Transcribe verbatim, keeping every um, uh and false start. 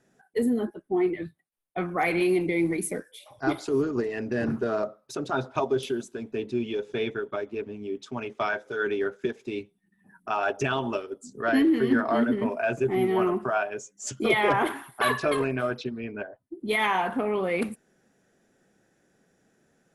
Isn't that the point of, of writing and doing research? Absolutely. And then the, sometimes publishers think they do you a favor by giving you twenty-five, thirty, or fifty uh, downloads, right, mm-hmm, for your article, mm-hmm. as if you won a prize. So yeah. I totally know what you mean there. Yeah, totally.